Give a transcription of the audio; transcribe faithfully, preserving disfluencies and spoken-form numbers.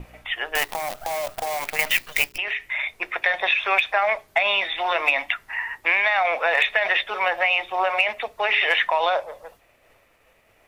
com, com, com doentes positivos e, portanto, as pessoas estão em isolamento. Não, estando as turmas em isolamento, pois a escola